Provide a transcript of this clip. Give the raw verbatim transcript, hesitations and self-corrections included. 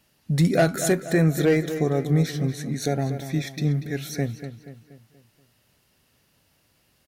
The acceptance rate for admissions is around fifteen percent.